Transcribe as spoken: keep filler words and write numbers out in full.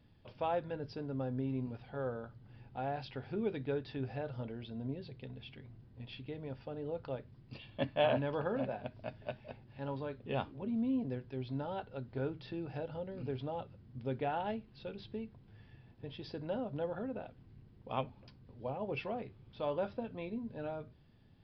Five minutes into my meeting with her, I asked her, who are the go-to headhunters in the music industry? And she gave me a funny look like, I've never heard of that. And I was like, yeah. What do you mean? There, there's not a go-to headhunter? There's not the guy, so to speak? And she said, no, I've never heard of that. Wow. Wow was right. So I left that meeting, and I